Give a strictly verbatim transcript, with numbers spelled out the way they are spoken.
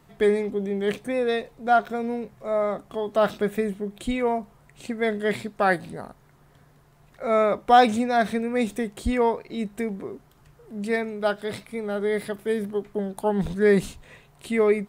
perincul din descriere. Dacă nu, căutați pe Facebook Chio și veți găsi pagina. Pagina se numește Chio YouTube, gen dacă scrii în adresa facebook punct com slash chio